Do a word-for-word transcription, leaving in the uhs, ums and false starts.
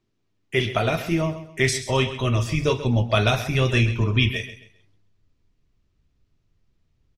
El palacio es hoy conocido como Palacio de Iturbide.